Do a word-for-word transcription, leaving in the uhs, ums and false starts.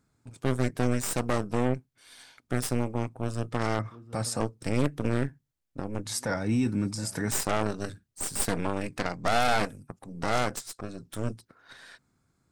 Aproveitando esse sabadão, pensando em alguma coisa para passar o tempo, né? Dar uma distraída, uma desestressada dessa semana aí, trabalho, faculdade, essas coisas tudo.